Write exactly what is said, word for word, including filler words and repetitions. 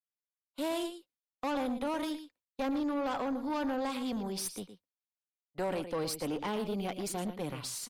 Hei, olen Dori ja minulla on huono lähimuisti. Dori toisteli äidin ja isän perässä.